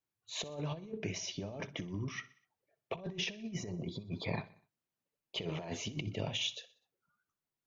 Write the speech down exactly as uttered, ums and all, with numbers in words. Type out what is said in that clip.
سالهای بسیار دور پادشاهی زندگی میکرد که وزیری داشت.